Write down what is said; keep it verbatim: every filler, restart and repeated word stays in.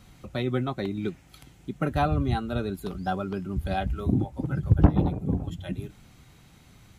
పైబడిన ఒక ఇల్లు. ఇప్పటి కాలంలో మీ అందరూ తెలుసు డబల్ బెడ్రూమ్ ఫ్లాట్లు, ఒక్కొక్కడికి ఒక డైనింగ్ రూమ్, స్టడీ